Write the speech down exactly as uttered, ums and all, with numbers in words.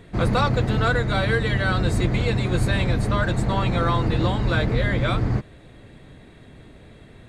I was talking to another guy earlier there on the C B, and he was saying it started snowing around the Long Lake area.